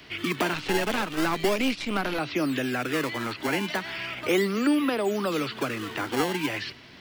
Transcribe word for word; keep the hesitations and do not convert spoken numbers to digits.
Y para celebrar la buenísima relación del larguero con los cuarenta, el número uno de los cuarenta, Gloria Estefan,